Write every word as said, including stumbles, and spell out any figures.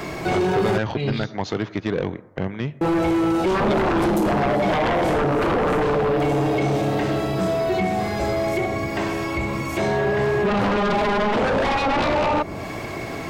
ده هياخد منك مصاريف كتير قوي، فاهمني؟